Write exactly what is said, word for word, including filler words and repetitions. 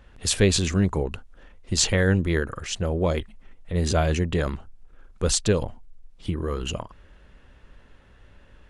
His face is wrinkled, his hair and beard are snow white, and his eyes are dim, but still he rose on.